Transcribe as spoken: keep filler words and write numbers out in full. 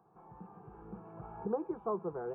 To make your salsa verde,